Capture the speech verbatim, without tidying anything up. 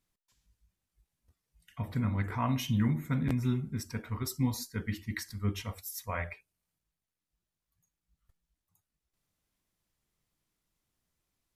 Auf den Amerikanischen Jungferninseln ist der Tourismus der wichtigste Wirtschaftszweig.